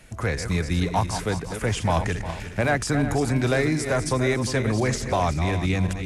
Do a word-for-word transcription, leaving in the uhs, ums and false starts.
Crest near the Oxford Fresh Market. An accident causing delays. That's on the M seven westbound near the end.